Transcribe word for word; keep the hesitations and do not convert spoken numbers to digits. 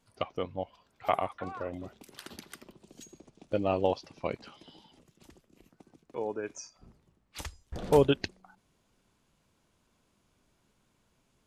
I dachte noch K acht on camera. Then I lost the fight. Hold it. Hold it.